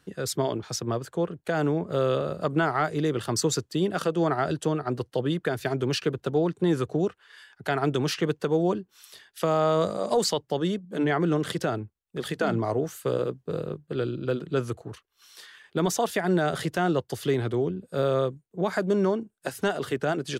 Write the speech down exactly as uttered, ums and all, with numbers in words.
أسماء حسب ما بذكر كانوا أبناء عائلة بالخمسة وستين، أخذون عائلتهم عند الطبيب، كان في عنده مشكلة بالتبول، اثنين ذكور كان عنده مشكلة بالتبول، فأوصى الطبيب أنه يعمل لهم ختان، الختان المعروف للذكور. لما صار في عنا ختان للطفلين هدول، واحد منهم أثناء الختان نتيجة